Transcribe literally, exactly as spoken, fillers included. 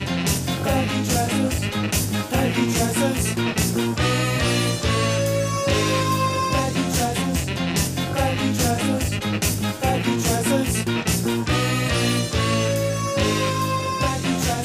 Baggy trousers, baggy trousers. Baggy trousers, baggy trousers, baggy trousers.